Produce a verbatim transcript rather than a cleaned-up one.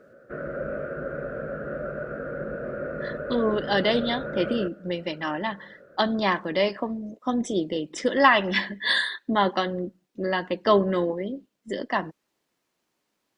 Ừ, ở đây nhá, thế thì mình phải nói là âm nhạc ở đây không không chỉ để chữa lành mà còn là cái cầu nối giữa cả